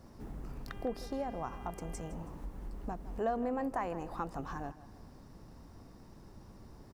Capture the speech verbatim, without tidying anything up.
กูเครียดว่ะเอาจริงๆแบบเริ่มไม่มั่นใจในความสัมพันธ์